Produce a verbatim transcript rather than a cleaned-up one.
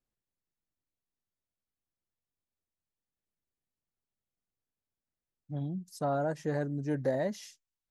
हम्म सारा शहर मुझे डैश।